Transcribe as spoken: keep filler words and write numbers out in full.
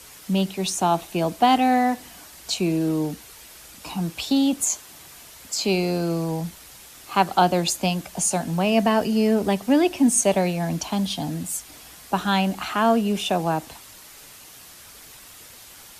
make yourself feel better, to compete, to have others think a certain way about you. Like, really consider your intentions behind how you show up